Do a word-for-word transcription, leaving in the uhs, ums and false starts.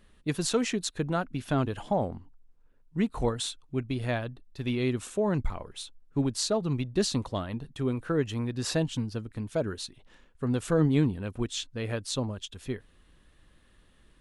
If associates could not be found at home, recourse would be had to the aid of foreign powers, who would seldom be disinclined to encouraging the dissensions of a confederacy from the firm union of which they had so much to fear.